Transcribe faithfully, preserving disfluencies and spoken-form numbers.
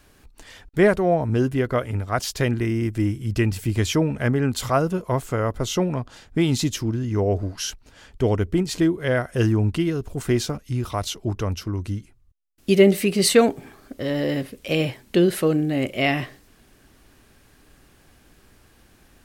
Hvert år medvirker en retstandlæge ved identifikation af mellem tredive og fyrre personer ved instituttet i Aarhus. Dorte Bindslev er adjungeret professor i retsodontologi. Identifikation øh, af dødfundene er